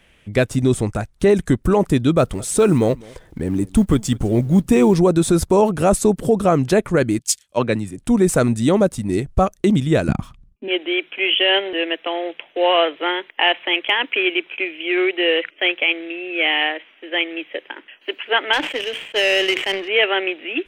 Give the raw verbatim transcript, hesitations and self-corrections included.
Gatineau sont à quelques plantées de bâtons seulement. Même les tout petits pourront goûter aux joies de ce sport grâce au programme Jack Rabbit, organisé tous les samedis en matinée par Émilie Allard. Il y a des plus jeunes de, mettons, trois ans à cinq ans, puis les plus vieux de cinq ans et demi à six ans et demi, sept ans. Présentement, c'est juste euh, les samedis avant midi.